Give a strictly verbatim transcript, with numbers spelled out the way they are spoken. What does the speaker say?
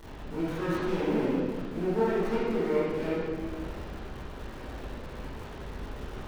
when he first came in. And we're going to take the road and